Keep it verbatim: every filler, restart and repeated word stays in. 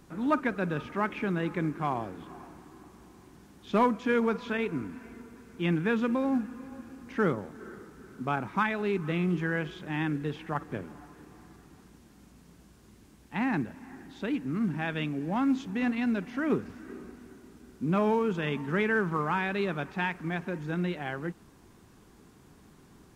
But look at the destruction they can cause. So too with Satan, invisible, true, but highly dangerous and destructive. And Satan, having once been in the truth, knows a greater variety of attack methods than the average.